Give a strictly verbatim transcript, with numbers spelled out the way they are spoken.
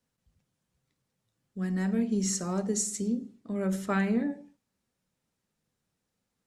Whenever he saw the sea or a fire?